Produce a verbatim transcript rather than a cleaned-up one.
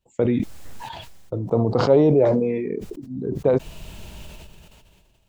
فريق. انت متخيل يعني التأثير